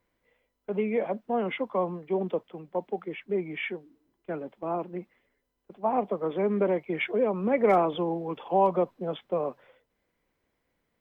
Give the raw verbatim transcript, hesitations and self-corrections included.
Pedig hát nagyon sokan gyóntattunk papok, és mégis kellett várni. Tehát vártak az emberek, és olyan megrázó volt hallgatni azt a